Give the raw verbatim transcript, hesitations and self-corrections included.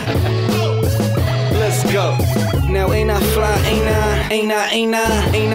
Let's go. Now ain't I fly, ain't I, ain't I, ain't I, ain't